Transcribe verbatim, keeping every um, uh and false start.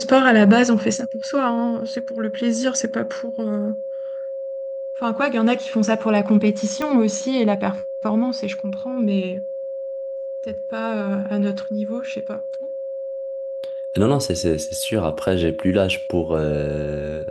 sport, à la base, on fait ça pour soi, hein. C'est pour le plaisir, c'est pas pour. euh, Enfin, quoi, il y en a qui font ça pour la compétition aussi et la performance, et je comprends, mais peut-être pas euh, à notre niveau, je sais pas. Non, non, c'est c'est- c'est sûr. Après, j'ai plus l'âge pour, euh,